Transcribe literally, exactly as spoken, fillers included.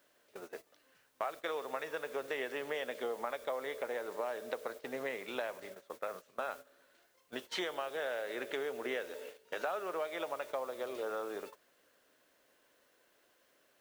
வாழ்க்கையில் ஒரு மனிதனுக்கு வந்து எதுவுமே எனக்கு மனக்கவலையே கிடையாதுப்பா, எந்த பிரச்சனையுமே இல்லை அப்படின்னு சொல்கிறான்னு சொன்னால் நிச்சயமாக இருக்கவே முடியாது. ஏதாவது ஒரு வகையில் மனக்கவலைகள் ஏதாவது இருக்கும்.